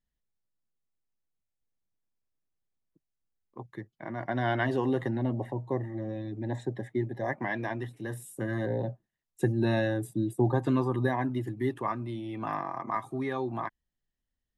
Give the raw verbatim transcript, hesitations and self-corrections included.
اوكي، انا انا انا عايز اقول لك ان انا بفكر آه، بنفس التفكير بتاعك، مع ان عندي اختلاف آه، في ال- في ال- في وجهات النظر دي، عندي في البيت وعندي مع مع اخويا ومع